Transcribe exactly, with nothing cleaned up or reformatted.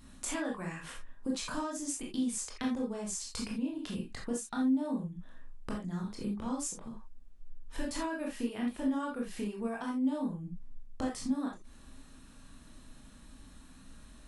Telegraph, which causes the East and the West to communicate, was unknown, but not impossible. Photography and phonography were unknown, but not